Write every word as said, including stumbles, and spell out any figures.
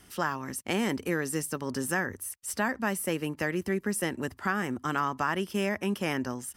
flowers, and irresistible desserts. Start by saving thirty-three percent with Prime on all body care and candles.